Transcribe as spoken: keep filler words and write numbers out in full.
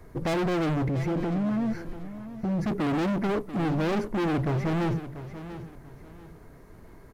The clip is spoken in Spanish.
total de veintisiete números, un suplemento y dos publicaciones